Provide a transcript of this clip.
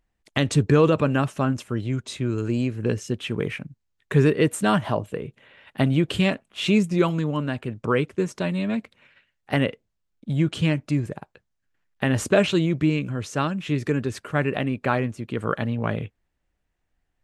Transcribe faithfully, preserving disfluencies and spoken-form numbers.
and to build up enough funds for you to leave this situation, because it, it's not healthy. And you can't, she's the only one that could break this dynamic, and it, you can't do that. And especially you being her son, she's going to discredit any guidance you give her anyway.